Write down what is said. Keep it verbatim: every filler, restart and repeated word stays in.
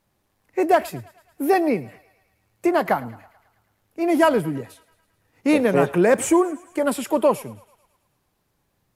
Εντάξει, δεν είναι. Τι να κάνουμε. Είναι για άλλες δουλειές. Είναι ε, να ε, κλέψουν και να σε σκοτώσουν.